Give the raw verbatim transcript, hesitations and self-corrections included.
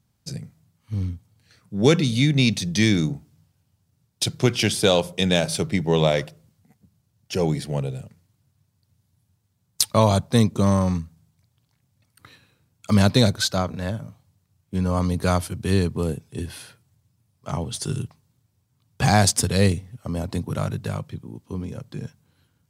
Hmm. What do you need to do to put yourself in that so people are like, Joey's one of them? Oh, I think, um, I mean, I think I could stop now. You know, I mean, God forbid, but if I was to pass today, I mean, I think without a doubt people would put me up there.